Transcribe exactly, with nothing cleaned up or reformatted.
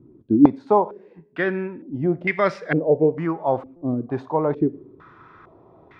to it. So can you give us an overview of uh, the scholarship